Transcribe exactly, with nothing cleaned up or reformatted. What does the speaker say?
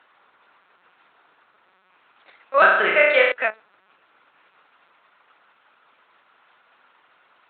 Вот ты кокетка.